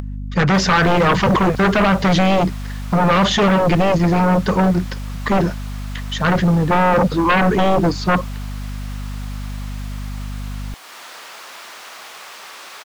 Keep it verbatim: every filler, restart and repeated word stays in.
فداس عليه او فاكره ده تبع التجهيل، ما بعرفش اقرا انجليزي زي ما انت قلت كده، مش عارف ان ده زرار ايه بالظبط.